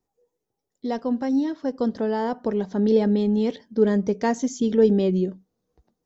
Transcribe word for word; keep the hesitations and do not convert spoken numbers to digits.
La compañía fue controlada por la familia Menier durante casi siglo y medio.